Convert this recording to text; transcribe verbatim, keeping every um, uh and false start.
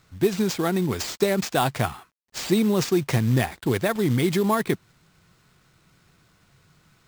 Business running with Stamps dot com. Seamlessly connect with every major market.